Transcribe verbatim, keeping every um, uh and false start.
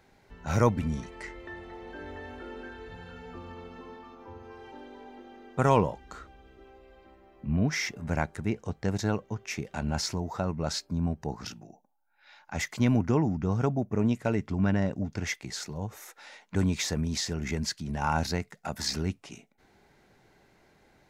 Hrobník. Prolog. Muž v rakvi otevřel oči a naslouchal vlastnímu pohřbu. Až k němu dolů do hrobu pronikaly tlumené útržky slov, do nich se mísil ženský nářek a vzliky.